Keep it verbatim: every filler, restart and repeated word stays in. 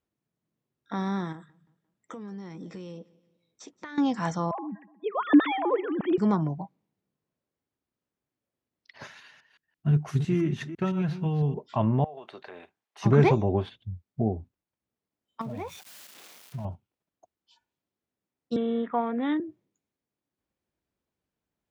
아, 그러면은 이게 식당에 가서 이것만 먹어? 아니, 굳이 식당에서 안 먹어도 돼. 아, 그래? 집에서 먹을 수도 있고, 아, 그래? 어, 어. 이거는